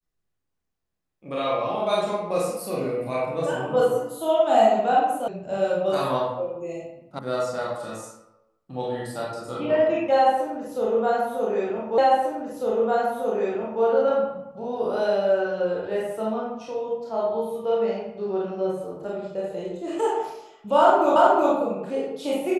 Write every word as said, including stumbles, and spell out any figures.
Bravo ama ben çok basit soruyorum farkındasın değil Sen mi? basit sorma yani. Ben mi sana e, basit Tamam. sor diye. Biraz şey yapacağız. Modu yükselteceğiz hadi İyi bakalım. hadi gelsin bir soru ben soruyorum. Bu- Gelsin bir soru ben soruyorum. Bu arada bu e, ressamın çoğu tablosu da benim duvarımda asılı. Tabii ki de fake. Van Gogh, Van Gogh'un ke- kesik